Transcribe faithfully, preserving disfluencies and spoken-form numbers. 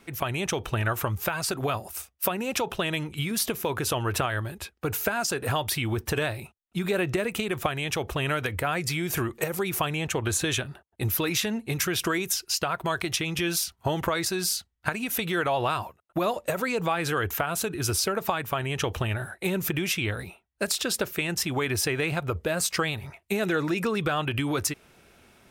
Financial planner from Facet Wealth. Financial planning used to focus on retirement, but Facet helps you with today. You get a dedicated financial planner that guides you through every financial decision. Inflation, interest rates, stock market changes, home prices. How do you figure it all out? Well, every advisor at Facet is a certified financial planner and fiduciary. That's just a fancy way to say they have the best training, and they're legally bound to do what's